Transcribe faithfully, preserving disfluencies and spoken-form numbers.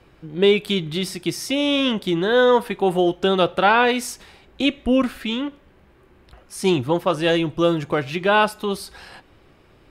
meio que disse que sim, que não, ficou voltando atrás. E por fim, sim, vamos fazer aí um plano de corte de gastos.